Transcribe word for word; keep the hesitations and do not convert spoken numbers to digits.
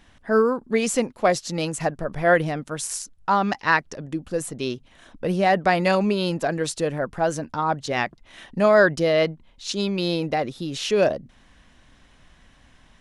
Her recent questionings had prepared him for some act of duplicity, but he had by no means understood her present object, nor did she mean that he should.